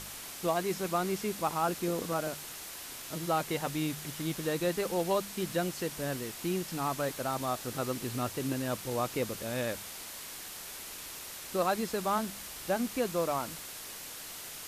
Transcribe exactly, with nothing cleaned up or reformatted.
तो आज इस रबानी सी पहाड़ के ऊपर अल्लाह के हबीब तशरीफ ले गए थे। ओहद की जंग से पहले तीन सहाबा कराम आसम इस नासिब मैंने आपको वाक़या बताया है। तो हाजी साहबान जंग के दौरान